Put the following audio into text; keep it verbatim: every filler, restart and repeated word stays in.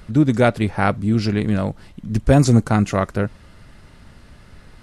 Do the gut rehab, usually, you know, depends on the contractor.